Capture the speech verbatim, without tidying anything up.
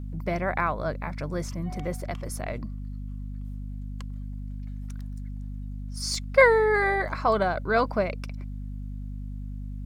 better outlook after listening to this episode. Skirt! Hold up, real quick.